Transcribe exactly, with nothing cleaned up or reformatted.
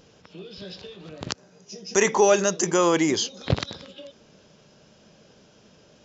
прикольно ты говоришь